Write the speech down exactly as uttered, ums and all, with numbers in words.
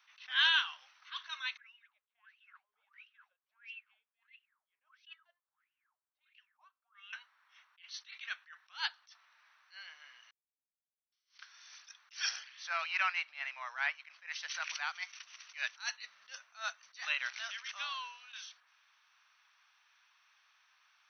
Cow! How come I... Stick it up your butt. Mm. So you don't need me anymore, right? You can finish this up without me? Good. Uh, uh, Jack, Later. No, Here he uh, goes.